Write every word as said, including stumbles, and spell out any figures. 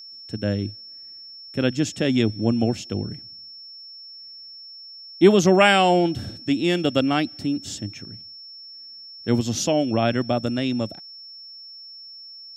today. Can I just tell you one more story? It was around the end of the nineteenth century. There was a songwriter by the name of